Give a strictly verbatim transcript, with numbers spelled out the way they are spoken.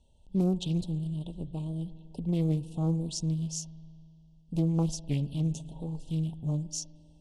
No gentleman out of a ballad could marry a farmer's niece. There must be an end to the whole thing at once.